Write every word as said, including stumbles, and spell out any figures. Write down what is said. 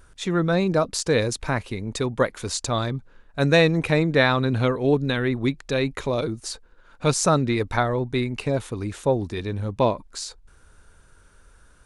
She remained upstairs packing till breakfast time, and then came down in her ordinary weekday clothes, her Sunday apparel being carefully folded in her box.